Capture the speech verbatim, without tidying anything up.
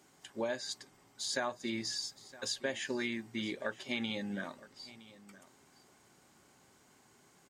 west, southeast, especially the Acarnanian Mountains.